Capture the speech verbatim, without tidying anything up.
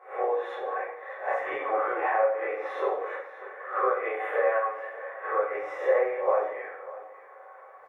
forsworn, as people who have been sought, who have been found, who have been saved by you.